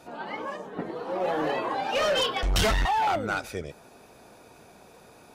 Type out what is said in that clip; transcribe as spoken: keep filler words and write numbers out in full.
I'm not finished.